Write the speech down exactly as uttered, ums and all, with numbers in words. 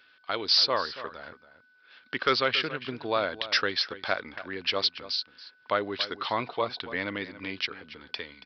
I was sorry for that, because I should have been glad to trace the patent readjustments by which the conquest of animated nature had been attained.